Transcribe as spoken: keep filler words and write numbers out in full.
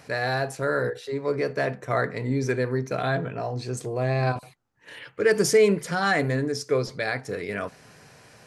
That's her. She will get that cart and use it every time, and I'll just laugh. But at the same time, and this goes back to, you know,